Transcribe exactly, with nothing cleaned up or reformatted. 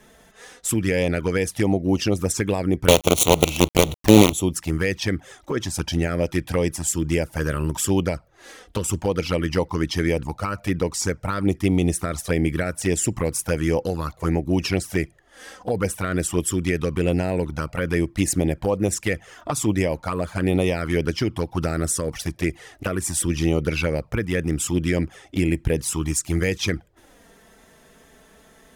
Sudija je nagovestio mogućnost da se glavni pretres održi pred punim sudskim većem koje će sačinjavati trojica sudija Federalnog suda. To su podržali Đokovićevi advokati, dok se pravni tim Ministarstva imigracije suprotstavio ovakvoj mogućnosti. Obe strane su od sudije dobile nalog da predaju pismene podneske, a sudija O'Callaghan je najavio da će u toku dana saopštiti da li se suđenje održava pred jednim sudijom ili pred sudijskim većem.